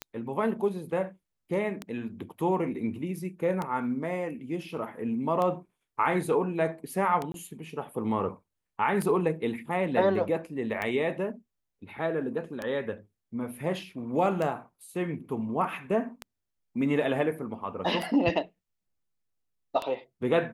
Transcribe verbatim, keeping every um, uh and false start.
البوفاين ليكوزيس ده كان الدكتور الانجليزي كان عمال يشرح المرض. عايز اقول لك ساعه ونص بيشرح في المرض. عايز اقول لك الحاله اللي حلو. جت للعياده الحاله اللي جت للعياده ما فيهاش ولا سيمتوم واحده من اللي قالها لي في المحاضره. شفت؟ صحيح. بجد